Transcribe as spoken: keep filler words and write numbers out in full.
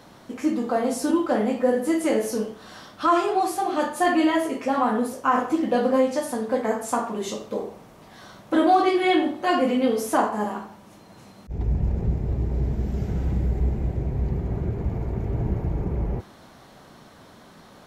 इथली दुकाने सुरू करणे गरजेचे असून हाही मोसम हातचा गेल्यास इथला माणूस आर्थिक डबघाईच्या संकटात सापडू शकतो। प्रमोद इंगळे, मुक्तागिरी न्यूज, सातारा।